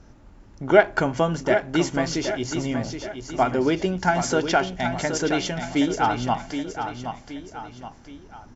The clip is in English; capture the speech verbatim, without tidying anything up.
Grab confirms that Grab this confirms message, that is, this new, message is but new, the waiting time surcharge and cancellation fee are not.